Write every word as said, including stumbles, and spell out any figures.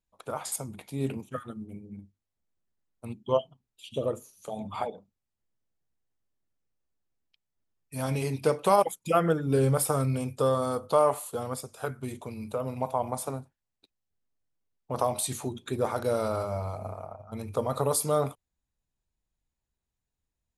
ده احسن بكتير فعلا من ان تروح تشتغل في عند حاجه. يعني انت بتعرف تعمل مثلا، انت بتعرف يعني مثلا تحب يكون تعمل مطعم مثلا، مطعم سي فود كده حاجه، يعني انت معاك راس مال.